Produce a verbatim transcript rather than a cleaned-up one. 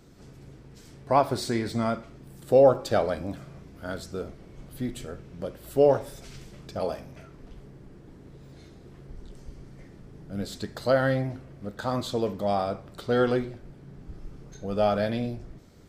Prophecy is not foretelling as the future, but forthtelling. And it's declaring the counsel of God clearly, without any